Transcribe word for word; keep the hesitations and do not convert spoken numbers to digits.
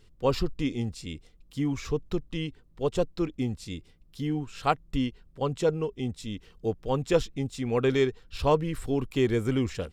পঁয়ষট্টি ইঞ্চি, কিউ সত্তরটি পঁচাত্তর ইঞ্চি, কিউ ষাটটি পঞ্চান্ন ইঞ্চি ও পঞ্চাশ ইঞ্চি মডেলের সবই ফোর কে রেজোলিউশন